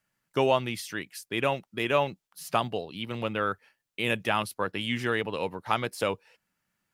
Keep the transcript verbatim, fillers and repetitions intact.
go on these streaks. They don't they don't stumble even when they're in a down spurt. They usually are able to overcome it. So